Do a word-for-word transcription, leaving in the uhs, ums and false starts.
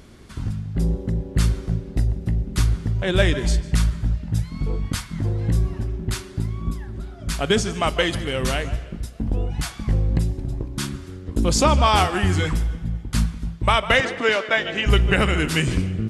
Hey ladies, uh, this is my bass player, right? For some odd reason, my bass player thinks he look better than me.